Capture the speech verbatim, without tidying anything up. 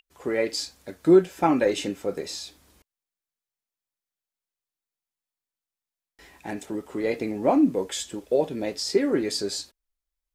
creates a good foundation for this. And through creating runbooks to automate series,